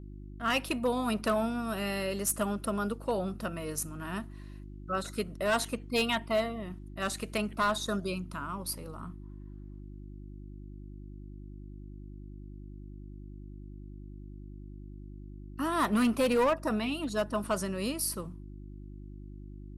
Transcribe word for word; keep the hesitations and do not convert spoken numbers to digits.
Ai, que bom. Então, é, eles estão tomando conta mesmo, né? Eu acho que, eu acho que tem até, eu acho que tem taxa ambiental, sei lá. Ah, no interior também já estão fazendo isso?